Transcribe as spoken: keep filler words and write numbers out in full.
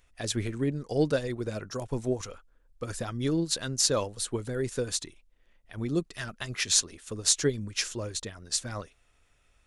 As we had ridden all day without a drop of water, both our mules and selves were very thirsty, and we looked out anxiously for the stream which flows down this valley.